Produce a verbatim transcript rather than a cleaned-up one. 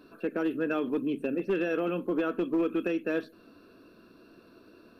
czekaliśmy na obwodnicę. Myślę, że rolą powiatu było tutaj też